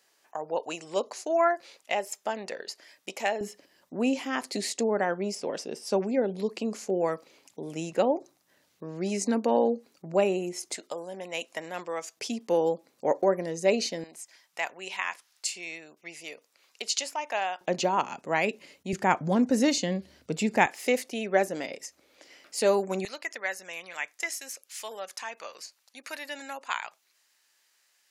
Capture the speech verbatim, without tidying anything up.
or what we look for as funders, because we have to steward our resources. So we are looking for legal, reasonable ways to eliminate the number of people or organizations that we have to review. It's just like a, a job, right? You've got one position, but you've got fifty resumes. So when you look at the resume and you're like, this is full of typos, you put it in the no pile.